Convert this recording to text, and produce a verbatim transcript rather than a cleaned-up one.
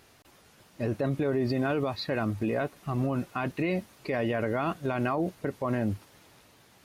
El temple original va ser ampliat amb un atri que allargà la nau per ponent.